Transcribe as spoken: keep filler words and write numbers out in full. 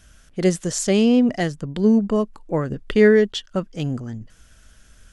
It is the same as the Blue Book or the Peerage of England.